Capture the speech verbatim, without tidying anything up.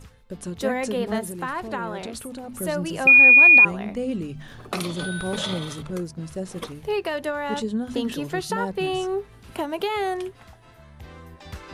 Dora gave us five dollars, so we owe her one dollar. Daily, and is a compulsion of a supposed necessity. There you go, Dora. Which is nothing Thank you for shopping. Madness. Come again.